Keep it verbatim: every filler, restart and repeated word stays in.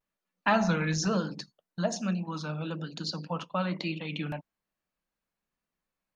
As a result, less money was available to support quality radio networks.